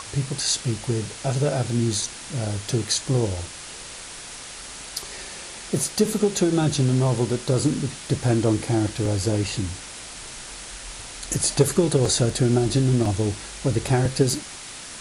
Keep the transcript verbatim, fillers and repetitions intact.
people to speak with, other avenues uh, to explore. It's difficult to imagine a novel that doesn't depend on characterization. It's difficult also to imagine a novel where the characters